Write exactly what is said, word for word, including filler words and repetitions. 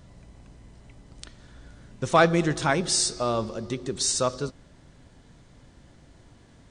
The five major types of addictive substances.